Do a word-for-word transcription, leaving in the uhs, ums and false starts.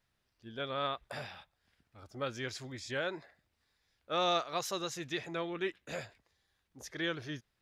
لنا غتمازير سويسجان. آه غصد سيدي حنا ولي نتكريال في